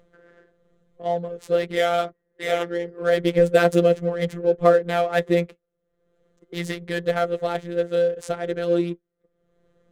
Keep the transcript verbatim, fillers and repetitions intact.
almost like, yeah, yeah, right, right, because that's a much more integral part. Now, I think, is it good to have the flashes as a side ability?